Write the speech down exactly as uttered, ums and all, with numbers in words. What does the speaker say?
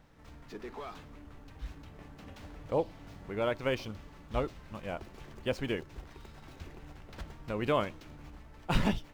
C'était quoi? Oh, we got activation. Nope, not yet. Yes, we do. No, we don't.